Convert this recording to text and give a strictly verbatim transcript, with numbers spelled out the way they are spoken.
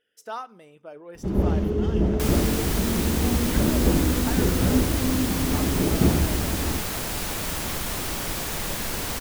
Stop Me by Royce da five nine.